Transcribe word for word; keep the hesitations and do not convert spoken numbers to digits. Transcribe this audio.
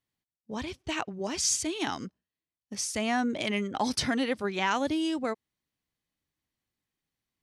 what if that was Sam? A Sam in an alternative reality where